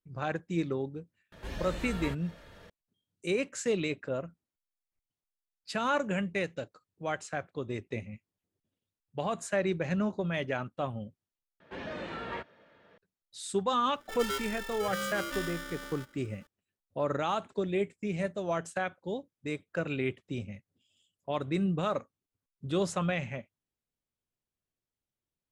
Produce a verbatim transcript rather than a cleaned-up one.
भारतीय लोग प्रतिदिन एक से लेकर चार घंटे तक व्हाट्सएप को देते हैं। बहुत सारी बहनों को मैं जानता हूं, सुबह आंख खोलती है तो व्हाट्सएप को देख के खुलती है, और रात को लेटती है तो व्हाट्सएप को देखकर लेटती हैं, और दिन भर जो समय है